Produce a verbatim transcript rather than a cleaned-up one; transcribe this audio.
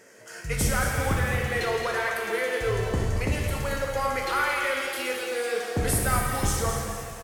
They try to put the limit on what I can really do. Me need to win the bomb, me I ain't ever kidding. Me stop push up.